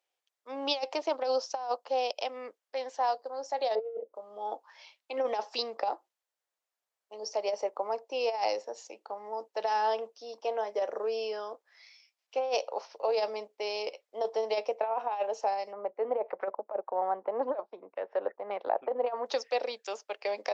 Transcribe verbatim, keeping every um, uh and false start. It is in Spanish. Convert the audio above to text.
Mira que siempre he gustado que he pensado que me gustaría vivir como en una finca. Me gustaría hacer como actividades así como tranqui, que no haya ruido, que uf, obviamente no tendría que trabajar, o sea, no me tendría que preocupar cómo mantener la finca, solo tenerla. Tendría muchos perritos porque me encanta